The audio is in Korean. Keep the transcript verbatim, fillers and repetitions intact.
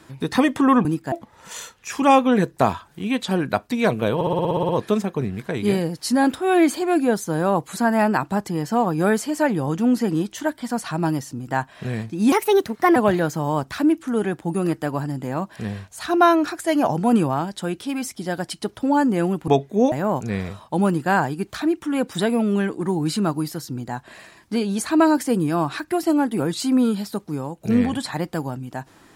근데 타미플루를 보니까 추락을 했다. 이게 잘 납득이 안 가요. 어떤 사건입니까 이게? 예, 지난 토요일 새벽이었어요. 부산의 한 아파트에서 열세 살 여중생이 추락해서 사망했습니다. 네. 이 학생이 독감에 걸려서 타미플루를 복용했다고 하는데요. 네. 사망 학생의 어머니와 저희 케이비에스 기자가 직접 통화한 내용을 보고 네. 어머니가 이게 타미플루의 부작용으로 의심하고 있었습니다. 근데 이 사망 학생이요. 학교 생활도 열심히 했었고요. 공부도 네. 잘했다고 합니다.